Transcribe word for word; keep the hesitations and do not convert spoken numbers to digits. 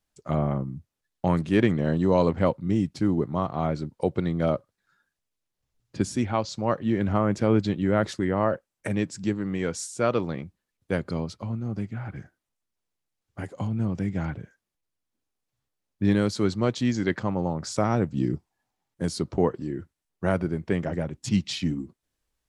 um, on getting there. And you all have helped me too with my eyes of opening up to see how smart you and how intelligent you actually are. And it's given me a settling that goes, oh no, they got it. Like, oh no, they got it. You know, so it's much easier to come alongside of you and support you rather than think I got to teach you